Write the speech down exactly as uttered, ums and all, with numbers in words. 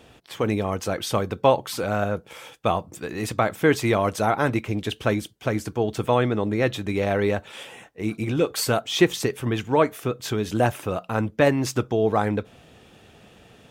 twenty yards outside the box. Uh, well, it's about thirty yards out. Andy King just plays plays the ball to Weimann on the edge of the area. He, he looks up, shifts it from his right foot to his left foot, and bends the ball round the